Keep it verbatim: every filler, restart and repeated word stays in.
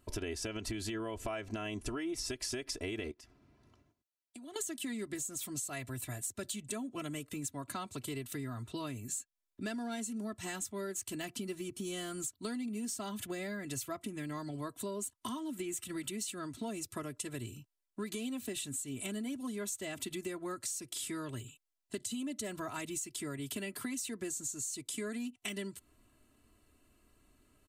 Today, seven two zero, five nine three, six six eight eight. You want to secure your business from cyber threats, but you don't want to make things more complicated for your employees. Memorizing more passwords, connecting to V P Ns, learning new software, and disrupting their normal workflows, all of these can reduce your employees' productivity, regain efficiency, and enable your staff to do their work securely. The team at Denver I D Security can increase your business's security and improve